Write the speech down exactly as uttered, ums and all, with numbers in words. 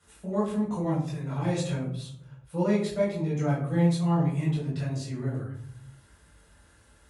forward from Corinth in highest hopes, fully expecting to drive Grant's army into the Tennessee River.